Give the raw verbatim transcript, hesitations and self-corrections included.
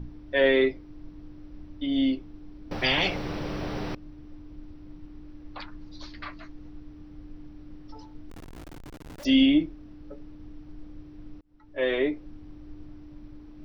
A, E, B. D, A,